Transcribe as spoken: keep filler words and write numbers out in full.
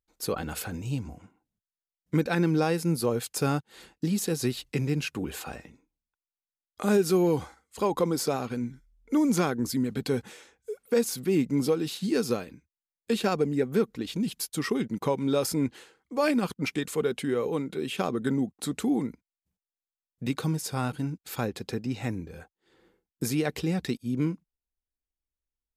zu einer Vernehmung. Mit einem leisen Seufzer ließ er sich in den Stuhl fallen. »Also, Frau Kommissarin, nun sagen Sie mir bitte, weswegen soll ich hier sein? Ich habe mir wirklich nichts zu Schulden kommen lassen. Weihnachten steht vor der Tür und ich habe genug zu tun.« Die Kommissarin faltete die Hände. Sie erklärte ihm,